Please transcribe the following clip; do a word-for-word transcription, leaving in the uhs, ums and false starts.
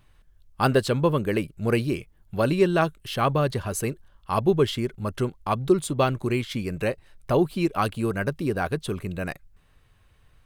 அந்தச் சம்பவங்களை முறையே வலியல்லாஹ் ஷாபாஜ் ஹசைன், அபு பஷீர் மற்றும் அப்துல் சுபான் குரேஷி என்ற தவ்கீர் ஆகியோர் நடத்தியதாகச் சொல்கின்றன.